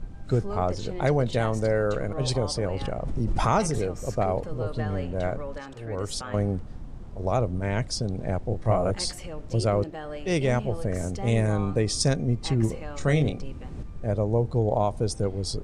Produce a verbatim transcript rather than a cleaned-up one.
good positive. I went down there and I just got a sales job. The positive about looking in that store, selling a lot of Macs and Apple products, was I was a big Apple fan, and they sent me to training at a local office that was